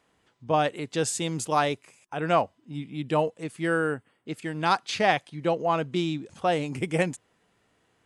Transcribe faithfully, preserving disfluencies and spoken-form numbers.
but it just seems like, I don't know, you, you don't, if you're, if you're not Czech, you don't want to be playing against